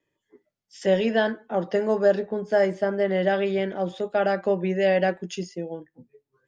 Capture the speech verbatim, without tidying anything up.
Segidan, aurtengo berrikuntza izan den eragileen auzokarako bidea erakutsi zigun.